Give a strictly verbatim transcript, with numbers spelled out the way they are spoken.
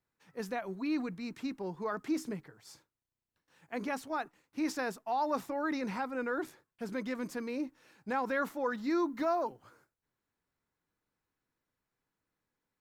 is that we would be people who are peacemakers. And guess what? He says, all authority in heaven and earth has been given to me. Now, therefore, you go.